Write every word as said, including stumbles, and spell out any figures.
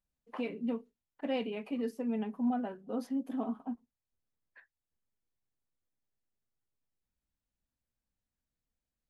Que yo creería que ellos terminan como a las doce de trabajar.